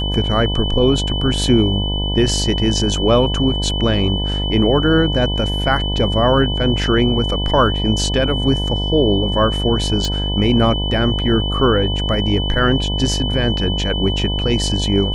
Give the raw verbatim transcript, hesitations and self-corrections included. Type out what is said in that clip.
that I propose to pursue. This it is as well to explain, in order that the fact of our adventuring with a part instead of with the whole of our forces may not damp your courage by the apparent disadvantage at which it places you.